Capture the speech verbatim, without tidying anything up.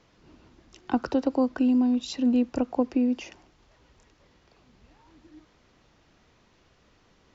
а кто такой климович сергей прокопьевич